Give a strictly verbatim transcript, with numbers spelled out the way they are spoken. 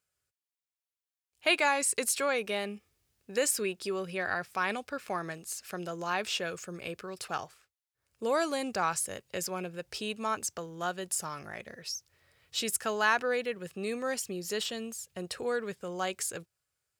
Hey guys, it's Joy again. This week you will hear our final performance from the live show from April twelfth. Laura Lynn Dossett is one of the Piedmont's beloved songwriters. She's collaborated with numerous musicians and toured with the likes of